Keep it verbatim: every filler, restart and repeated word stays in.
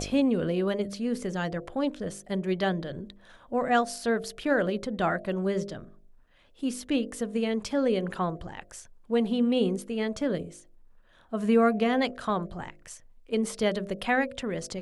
continually when its use is either pointless and redundant, or else serves purely to darken wisdom. He speaks of the Antillean complex, when he means the Antilles, of the organic complex, instead of the characteristic